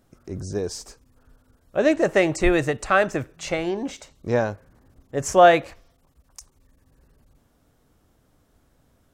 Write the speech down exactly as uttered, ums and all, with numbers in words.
exist. I think the thing, too, is that times have changed. Yeah. It's like,